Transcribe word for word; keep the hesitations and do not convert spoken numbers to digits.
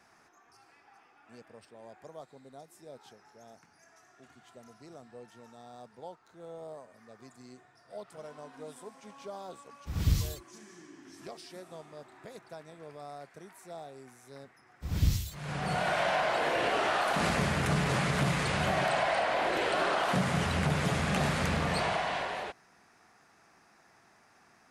Nije prošla ova prva kombinacija, čeka Ukić da mu Bilan dođe na blok, onda vidi otvorenog Zupčića, Zupčić je još jednom peta njegova trica iz...